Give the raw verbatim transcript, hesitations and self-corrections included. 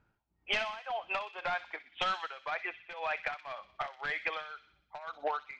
You know, I don't know that I'm conservative. I just feel like I'm a, a regular, hard-working